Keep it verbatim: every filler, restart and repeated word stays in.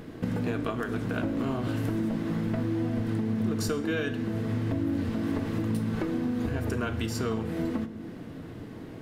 Yeah, bummer, look at that. Oh. Looks so good. I have to not be so